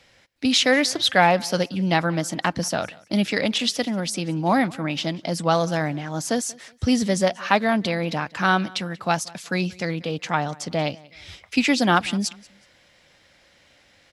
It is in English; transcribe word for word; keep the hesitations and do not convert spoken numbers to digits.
Be sure to subscribe so that you never miss an episode. And if you're interested in receiving more information as well as our analysis, please visit high ground dairy dot com to request a free thirty-day trial today. Features and options